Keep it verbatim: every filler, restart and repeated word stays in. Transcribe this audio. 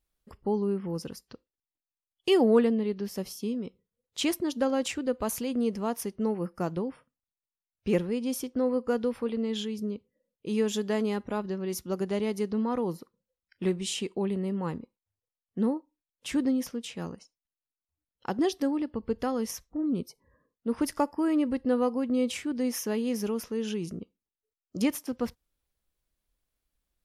к полу и возрасту. И Оля наряду со всеми честно ждала чуда последние двадцать новых годов. Первые десять новых годов Олиной жизни ее ожидания оправдывались благодаря Деду Морозу, любящей Олиной маме. Но чуда не случалось. Однажды Оля попыталась вспомнить, ну, хоть какое-нибудь новогоднее чудо из своей взрослой жизни. Детство повторялось.